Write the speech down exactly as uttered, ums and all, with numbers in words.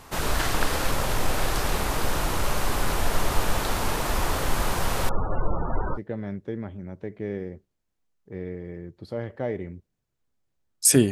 Básicamente, imagínate que eh, tú sabes Skyrim. Sí.